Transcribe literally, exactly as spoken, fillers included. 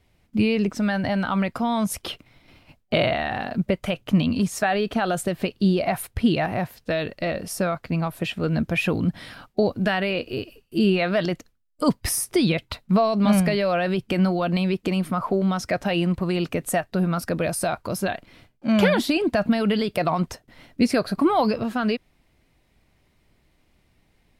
Det är liksom en, en amerikansk eh, beteckning. I Sverige kallas det för E F P, efter eh, sökning av försvunnen person. Och där är, är väldigt uppstyrt vad man ska mm. göra, vilken ordning, vilken information man ska ta in på vilket sätt och hur man ska börja söka och sådär. Mm. Kanske inte att man gjorde likadant. Vi ska också komma ihåg, vad fan det är